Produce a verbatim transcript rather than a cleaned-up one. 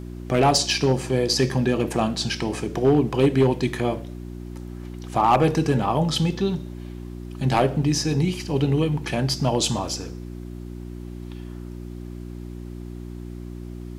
Ballaststoffe, sekundäre Pflanzenstoffe, Pro- und Präbiotika. Verarbeitete Nahrungsmittel enthalten diese nicht oder nur im kleinsten Ausmaße.